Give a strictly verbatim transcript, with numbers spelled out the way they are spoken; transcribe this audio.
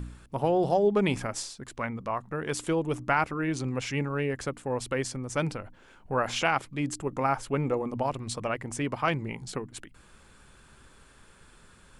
The whole hole beneath us, explained the doctor, is filled with batteries and machinery except for a space in the center, where a shaft leads to a glass window in the bottom so that I can see behind me, so to speak.